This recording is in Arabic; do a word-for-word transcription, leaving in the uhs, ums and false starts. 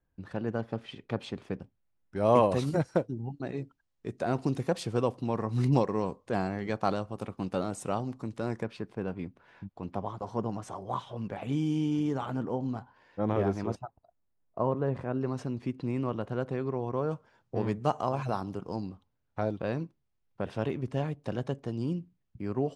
نخلي ده كبش كبش الفدا. اه. التانيين اللي هم ايه، الت- انا كنت كبش فدا في مره من المرات، يعني جت عليا فتره كنت انا اسرعهم، كنت انا كبش الفدا فيهم. كنت بقعد اخدهم اسوحهم بعيد عن الامه. يا نهار يعني اسود. مثلا، اه والله يخلي مثلا في اتنين ولا تلاته يجروا ورايا، امم. وبيتبقى واحد عند الامه. حلو. فاهم؟ فالفريق بتاعي التلاته التانيين يروحوا